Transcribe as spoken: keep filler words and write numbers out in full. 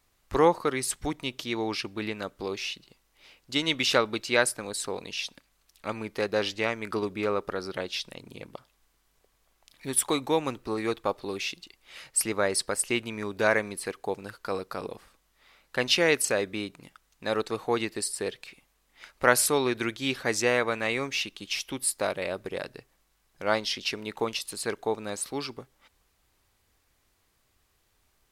Прохор и спутники его уже были на площади. День обещал быть ясным и солнечным. Омытое дождями голубело прозрачное небо. Людской гомон плывет по площади, сливаясь с последними ударами церковных колоколов. Кончается обедня. Народ выходит из церкви. Просол и другие хозяева-наемщики чтут старые обряды. Раньше, чем не кончится церковная служба,